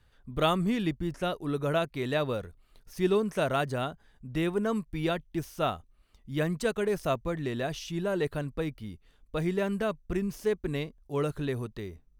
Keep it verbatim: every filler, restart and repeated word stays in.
ब्राह्मी लिपीचा उलगडा केल्यावर सिलोनचा राजा देवनमपिया टिस्सा यांच्याकडे सापडलेल्या शिलालेखांपैकी पहिल्यांदा प्रिन्सेपने ओळखले होते.